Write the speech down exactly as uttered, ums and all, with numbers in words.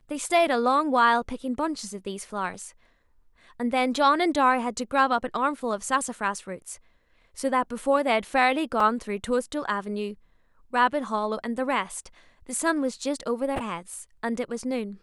They stayed a long while picking bunches of these flowers, and then John and Dory had to grab up an armful of sassafras roots, so that before they had fairly gone through Toadstool Avenue, Rabbit Hollow and the rest, the sun was just over their heads, and it was noon.